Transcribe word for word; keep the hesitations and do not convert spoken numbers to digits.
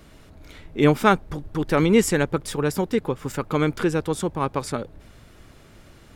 Et enfin, pour, pour terminer, c'est l'impact sur la santé, quoi. Faut faire quand même très attention par rapport à ça.